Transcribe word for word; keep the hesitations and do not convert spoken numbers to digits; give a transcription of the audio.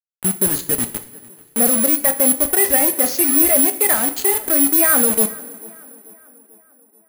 La rubrica Tempo Presente a seguire metterà al centro il dialogo